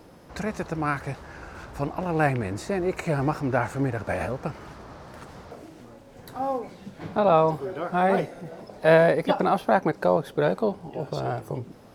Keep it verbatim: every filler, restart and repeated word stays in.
Portretten te maken van allerlei mensen en ik mag hem daar vanmiddag bij helpen. Oh. Hallo. Hi. Uh, ik heb een afspraak met Coax Breukel of, uh, voor